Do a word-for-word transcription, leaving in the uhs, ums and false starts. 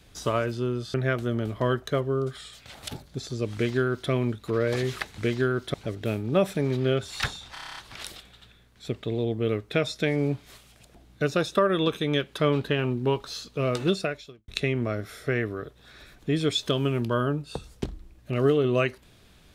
sizes and have them in hardcovers. This is a bigger toned gray. Bigger. I've done nothing in this except a little bit of testing. As I started looking at tone tan books, uh, this actually became my favorite. These are Stillman and Birns, and I really like